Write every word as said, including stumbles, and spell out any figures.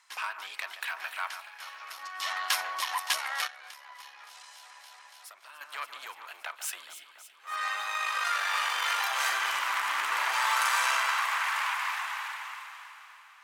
พาร์ทนี้กันอีกครั้งนะครับสัมภาษณ์ยอดนิยมอันดับสี่